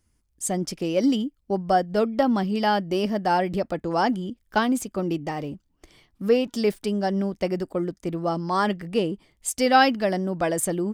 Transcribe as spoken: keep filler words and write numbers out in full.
ಸಂಚಿಕೆಯಲ್ಲಿ ಒಬ್ಬ ದೊಡ್ಡ ಮಹಿಳಾ ದೇಹದಾರ್ಢ್ಯಪಟುವಾಗಿ ಕಾಣಿಸಿಕೊಂಡಿದ್ದಾರೆ, ವೇಟ್‌ಲಿಫ್ಟಿಂಗ್ ಅನ್ನು ತೆಗೆದುಕೊಳ್ಳುತ್ತಿರುವ ಮಾರ್ಗ್‌ಗೆ ಸ್ಟೀರಾಯ್ಡ್‌ಗಳನ್ನು ಬಳಸಲು